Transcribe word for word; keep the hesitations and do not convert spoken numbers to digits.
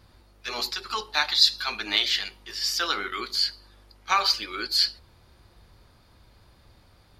The most typical package combination is celery roots, parsley roots,